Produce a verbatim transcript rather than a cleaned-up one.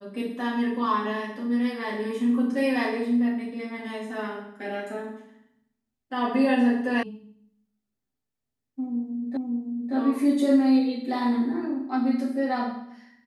तो कितना मेरे को आ रहा है, तो मेरा इवैल्यूएशन, खुद का इवैल्यूएशन करने के लिए मैंने ऐसा करा था। तो आप भी कर सकते हो। हम्म, तो, तो अभी फ्यूचर में यही प्लान है ना, अभी तो फिर आप